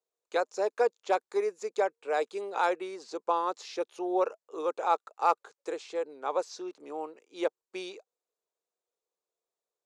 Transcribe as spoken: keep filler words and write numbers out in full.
کیٛاہ ژٕ ہیٚککھا چیک کٔرتھ زِ کیٛاہ ٹریکنگ آٮٔۍ ڈی زٕ، پانژھ، شے، ژور، أٹھ، اکھ، اکھ، ترے، شے، نوَ سۭتۍ میٚون ایی ایف پی